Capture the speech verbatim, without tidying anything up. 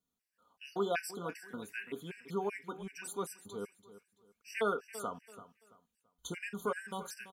All we ask in return is if you enjoyed what you just listened to, share it with someone. Tune in for our next